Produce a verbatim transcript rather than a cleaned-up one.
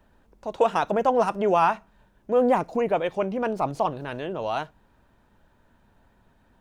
โทรหาก็ไม่ต้องรับดิวะมึงอยากคุยกับไอ้คนที่มันสัมสอนขนาดนั้นเหรอวะ